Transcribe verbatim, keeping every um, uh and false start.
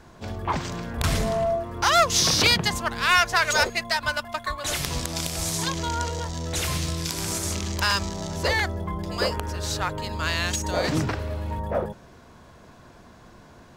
Oh shit, that's what I'm talking about. Hit that motherfucker with a... Um, is there a point to shocking my ass doors?